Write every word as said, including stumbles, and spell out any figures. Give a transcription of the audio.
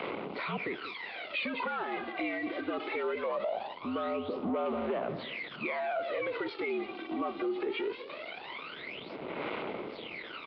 Copy. True crime and the paranormal. Love, love them. Yes, and the Christine. Love those bitches.